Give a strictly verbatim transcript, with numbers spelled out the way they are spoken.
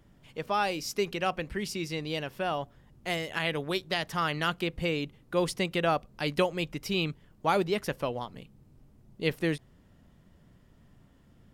If I stink it up in preseason in the N F L and I had to wait that time, not get paid, go stink it up, I don't make the team, why would the X F L want me? If there's